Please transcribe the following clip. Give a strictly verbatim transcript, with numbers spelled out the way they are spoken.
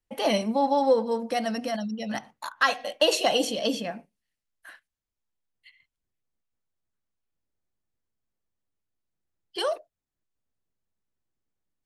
कहते हैं वो वो वो वो क्या नाम है, क्या नाम है, क्या नाम है, आ- एशिया एशिया एशिया। क्यों?